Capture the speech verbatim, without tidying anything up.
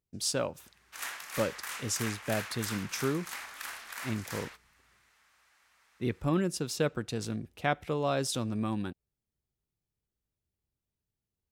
himself. But is his baptism true? End quote. The opponents of separatism capitalized on the moment.